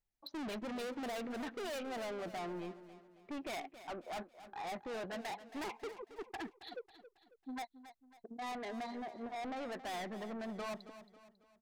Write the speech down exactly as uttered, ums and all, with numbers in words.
Option दे, फिर मैं एक में राइट बताऊंगी एक में रॉन्ग बताऊंगी, ठीक है। अब अब ऐसे होता है, मैं मैं मैं मैं नहीं बताया था, लेकिन मैंने दो ऑप्शन